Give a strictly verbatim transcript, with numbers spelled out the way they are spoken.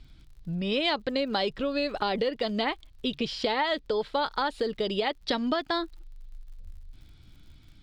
में अपने microwave order कन्नै इक शैल तोह्फा हासल करियै चंभत आं।